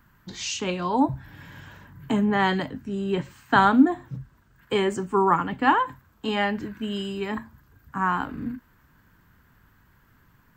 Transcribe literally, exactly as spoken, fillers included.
Shale. And then the thumb is Veronica. And the um,